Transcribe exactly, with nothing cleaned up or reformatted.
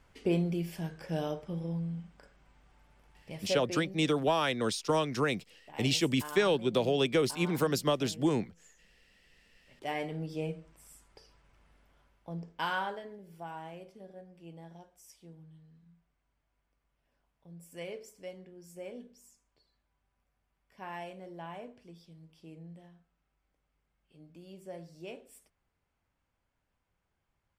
Bin die Verkörperung. He shall drink neither wine nor strong drink, and he shall be filled with the Holy Ghost, even from his mother's womb. Deinem Jetzt und allen weiteren Generationen. Und selbst wenn du selbst keine leiblichen Kinder in dieser jetzt